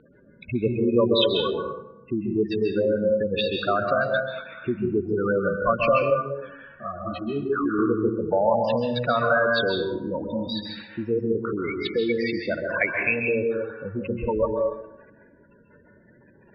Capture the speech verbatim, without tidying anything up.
He can wield the sword. He can get to the rim and finish through contact. He can get to the rim and punch on you. Uh, he's really creative with the ball in his hands, Conrad, so you know, he's, he's able to create space. He's got a tight handle, and he can pull up